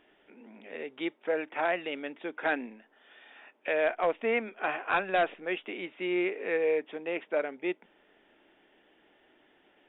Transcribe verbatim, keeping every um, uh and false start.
Gipfel teilnehmen zu können. Äh, aus dem Anlass möchte ich Sie äh, zunächst darum bitten,